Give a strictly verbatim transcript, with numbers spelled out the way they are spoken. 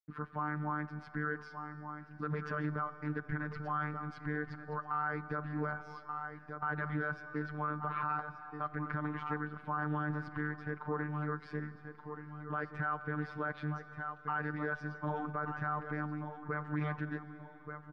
For fine wines and spirits, fine wines. Let me tell you about Independence Wine and Spirits, or I W S. I W S is one of the hottest up-and-coming distributors of fine wines and spirits, headquartered in New York City. Like Tao Family Selections, I W S is owned by the Tao family, who have re-entered it.